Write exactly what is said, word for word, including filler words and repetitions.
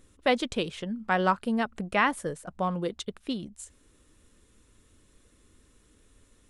vegetation by locking up the gases upon which it feeds.